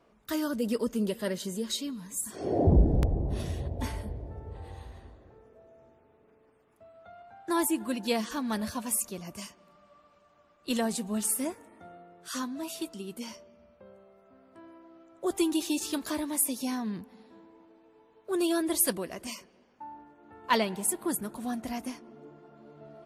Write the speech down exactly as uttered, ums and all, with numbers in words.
Qayoqdagi o'tinga qarashingiz yaxshi emas. Nozik gulga hammani havasi keladi. Iloji bo'lsa, hamma hidlaydi. O'tinga hech kim qaramasa ham uni yondirsa bo'ladi. Alangasi ko'zni quvontiradi.